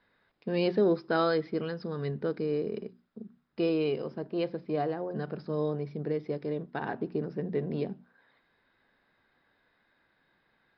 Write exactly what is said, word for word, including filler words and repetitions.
Que me hubiese gustado decirle en su momento que, que, o sea, que ella se hacía la buena persona y siempre decía que era empática y no se entendía.